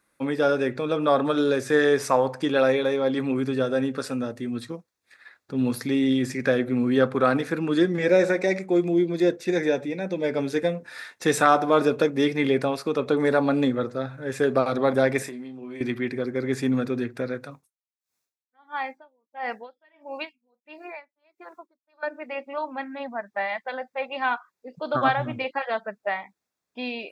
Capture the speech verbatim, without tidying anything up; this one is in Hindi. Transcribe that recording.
कम ही ज़्यादा देखता हूँ, मतलब नॉर्मल ऐसे साउथ की लड़ाई-वड़ाई वाली मूवी तो ज़्यादा नहीं पसंद आती है मुझको। तो मोस्टली इसी टाइप की मूवी या पुरानी, फिर मुझे मेरा ऐसा क्या है कि कोई मूवी मुझे अच्छी लग जाती है ना, तो मैं कम से कम छः सात बार जब तक देख नहीं लेता हूँ उसको, तब तक मेरा मन नहीं भरता। ऐसे बार-बार जाके सेम ही मूवी रिपीट कर कर के सीन मैं तो देखता रहता हूँ। हाँ, हाँ, ऐसा होता है। बहुत सारी मूवीज़ होती ही ऐसी है कि उनको कितनी बार भी देख लो मन नहीं भरता है। ऐसा लगता है कि हाँ, इसको हाँ, दोबारा भी हाँ। देखा जा सकता है कि